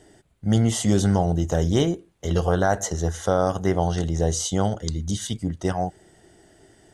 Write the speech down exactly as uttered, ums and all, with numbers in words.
Minutieusement détaillée, elle relate ses efforts d'évangélisation et les difficultés rencontrées.